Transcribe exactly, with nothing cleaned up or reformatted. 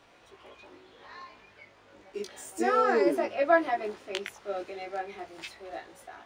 It's still... No, it's like everyone having Facebook and everyone having Twitter and stuff.